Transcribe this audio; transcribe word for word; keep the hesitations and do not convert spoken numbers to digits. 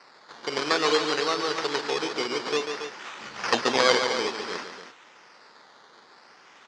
Con mi hermano, con mi hermano, es mi favorito, el nuestro, él tenía varias cosas.